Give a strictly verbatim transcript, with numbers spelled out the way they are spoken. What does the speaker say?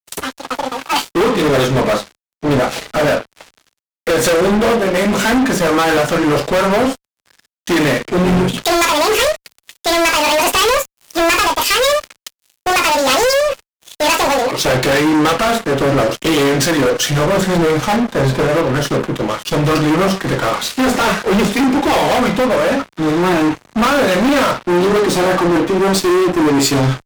Uh, tiene varios mapas. Mira, a ver. El segundo de Neimheim, que se llama El Azul y los Cuervos, tiene un... Tiene un mapa de Neimheim, tiene un mapa de los Reinos Extraños, y un mapa de Tejanen, un mapa de Villarín, y ahora tengo el... O sea, que hay mapas de todos lados. Y en serio, si no conoces Neimheim, tenés que verlo con eso de puto más. Son dos libros que te cagas. Ya está. Oye, estoy un poco ahogado y todo, ¿eh? Normal. Madre mía. Un libro que se ha convertido en serie de televisión.